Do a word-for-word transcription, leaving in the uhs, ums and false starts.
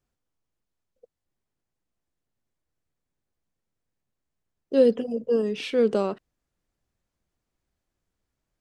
对对对，是的。